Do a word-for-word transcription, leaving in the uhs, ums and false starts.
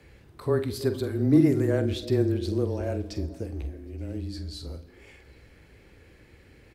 Corky steps up. Immediately I understand there's a little attitude thing here. You know, he says, uh,